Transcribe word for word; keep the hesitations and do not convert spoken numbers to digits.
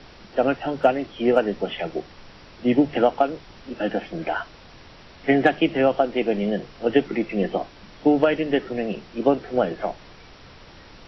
입장을 평가하는 기회가 될 것이라고 미국 백악관이 밝혔습니다. 벤사키 백악관 대변인은 어제 브리핑에서 조 바이든 대통령이 이번 통화에서